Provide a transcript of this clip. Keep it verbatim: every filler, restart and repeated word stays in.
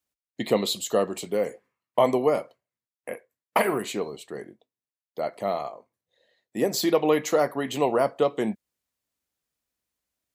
Become a subscriber today on the web at irish illustrated dot com. The N C double A track regional wrapped up in